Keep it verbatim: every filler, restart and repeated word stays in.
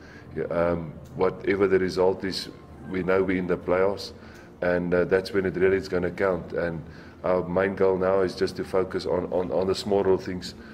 Um, whatever the result is, we know we're in the playoffs, and uh, that's when it really is going to count. And our main goal now is just to focus on, on, on the small little things.